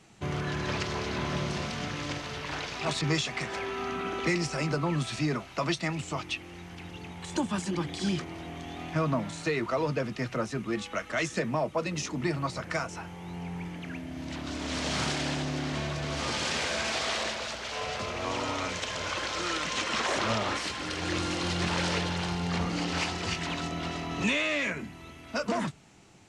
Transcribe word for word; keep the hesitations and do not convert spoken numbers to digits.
Não se mexa, Kevin. Eles ainda não nos viram. Talvez tenhamos sorte. O que estão fazendo aqui? Eu não sei. O calor deve ter trazido eles pra cá. Isso é mal. Podem descobrir nossa casa. Neil!